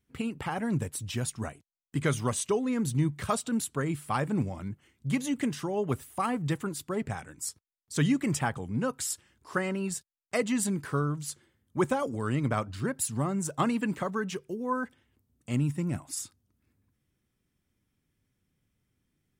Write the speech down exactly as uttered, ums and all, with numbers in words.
paint pattern that's just right. Because Rust-Oleum's new Custom Spray five in one gives you control with five different spray patterns. So you can tackle nooks, crannies, edges, and curves without worrying about drips, runs, uneven coverage, or anything else.